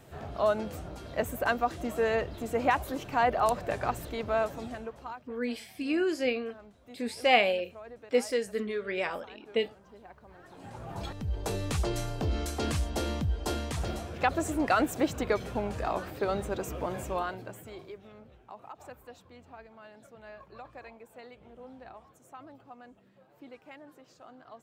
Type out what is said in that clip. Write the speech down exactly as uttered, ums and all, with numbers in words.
Und es ist einfach diese, diese Herzlichkeit auch der Gastgeber vom Herrn Lopaki. Refusing to say this is the new reality. That ich glaube, das ist ein ganz wichtiger Punkt auch für unsere Sponsoren, dass sie eben auch abseits der Spieltage mal in so einer lockeren, geselligen Runde auch zusammenkommen. Viele kennen sich schon aus